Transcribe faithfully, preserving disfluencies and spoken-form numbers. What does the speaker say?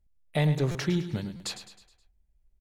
End of treatment.